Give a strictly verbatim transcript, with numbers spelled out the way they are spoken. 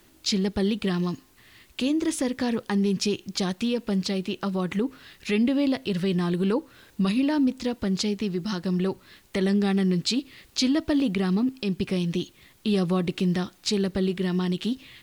చిల్లపల్లి గ్రామం. కేంద్ర సర్కారు అందించే జాతీయ పంచాయతీ అవార్డులు రెండు వేల ఇరవై నాలుగులో మహిళా మిత్ర పంచాయతీ విభాగంలో తెలంగాణ నుంచి చిల్లపల్లి గ్రామం ఎంపికైంది. ఈ అవార్డు కింద చిల్లపల్లి గ్రామానికి